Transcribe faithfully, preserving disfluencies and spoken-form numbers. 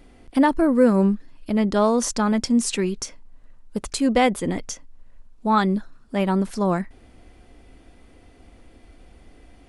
An upper room in a dull Stoniton street, with two beds in it, one laid on the floor.